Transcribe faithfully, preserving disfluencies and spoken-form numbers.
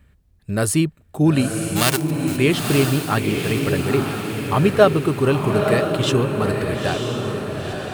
நஸீப், கூலி, மர்த், தேஷ் பிரேமி ஆகிய திரைப்படங்களில் அமிதாப்புக்கு குரல் கொடுக்க கிஷோர் மறுத்துவிட்டார்.